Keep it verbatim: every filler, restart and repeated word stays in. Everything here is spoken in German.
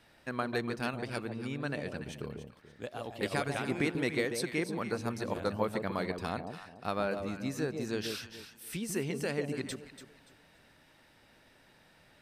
in meinem Leben getan habe, ich habe nie meine Eltern bestohlen. Okay, ich habe sie gebeten, mir Geld zu geben und das haben sie auch dann häufiger mal getan, aber die, diese, diese fiese, hinterhältige